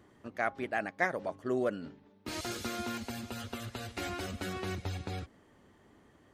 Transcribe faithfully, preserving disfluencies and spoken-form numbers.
ការពីដានអាកាសរបស់ខ្លួន